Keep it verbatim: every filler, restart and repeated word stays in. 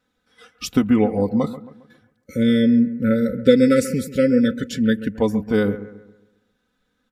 što je bilo odmah. Um, da na naslovnu stranu nakačim neke poznate